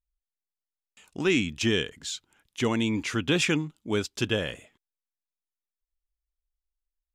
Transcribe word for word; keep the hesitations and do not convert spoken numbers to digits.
Lee Jiggs, joining tradition with today.